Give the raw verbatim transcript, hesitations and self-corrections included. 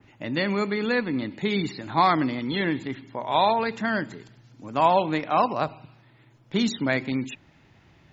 And then we'll be living in peace and harmony and unity for all eternity with all the other peacemaking